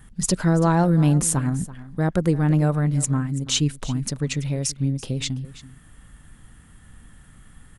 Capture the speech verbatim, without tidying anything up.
Mister Carlyle remained silent, rapidly running over in his mind the chief points of Richard Hare's communication.